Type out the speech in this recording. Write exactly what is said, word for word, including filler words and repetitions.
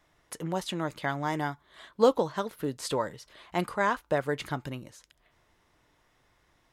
in Western North Carolina, local health food stores, and craft beverage companies.